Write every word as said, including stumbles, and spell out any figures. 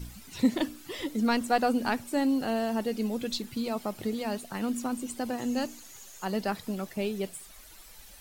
Ich meine, zweitausendachtzehn äh, hat er die MotoGP auf Aprilia als einundzwanzigster beendet. Alle dachten, okay, jetzt